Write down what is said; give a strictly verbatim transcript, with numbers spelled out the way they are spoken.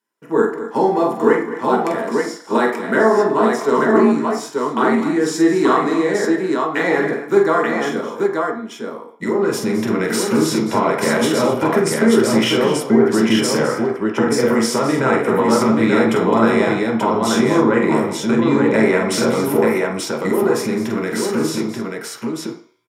Network, home of great podcasts like Marilyn Lightstone, Idea City on the Air, and The Garden Show. The Garden Show. You're listening to an exclusive podcast of The Conspiracy Show with Richard Serra. Heard every Sunday night from eleven p.m. to one a.m. on Zoomer Radio, the new A M seven forty. You're listening to an exclusive to an exclusive.